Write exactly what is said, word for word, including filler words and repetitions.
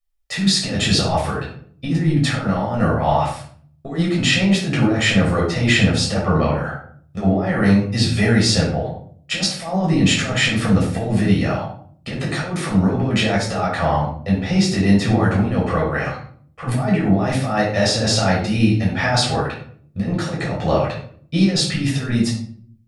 Two sketches offered. Either you turn on or off, or you can change the direction of rotation of stepper motor. The wiring is very simple. Just follow the instruction from the full video. Get the code from robojax dot com and paste it into Arduino program. Provide your Wi-Fi S S I D and password, then click Upload. E S P thirty-two